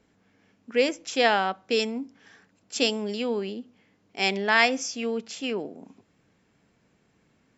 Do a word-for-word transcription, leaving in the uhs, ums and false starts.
Grace Chia Pan Cheng Lui and Lai Siu Chiu